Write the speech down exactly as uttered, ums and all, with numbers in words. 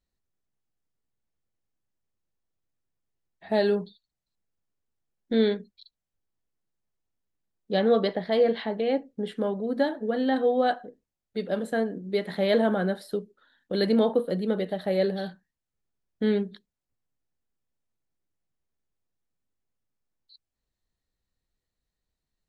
حلو. امم. يعني هو بيتخيل حاجات مش موجودة، ولا هو بيبقى مثلا بيتخيلها مع نفسه، ولا دي مواقف قديمة بيتخيلها؟ امم.